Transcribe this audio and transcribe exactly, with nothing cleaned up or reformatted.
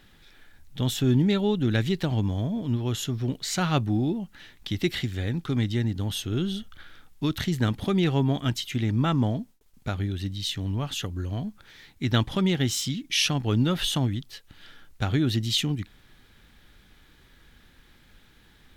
Dans ce numéro de La vie est un roman, nous recevons Sarah Bourg, qui est écrivaine, comédienne et danseuse, autrice d'un premier roman intitulé Maman, paru aux éditions Noir sur Blanc, et d'un premier récit, Chambre neuf cent huit, paru aux éditions du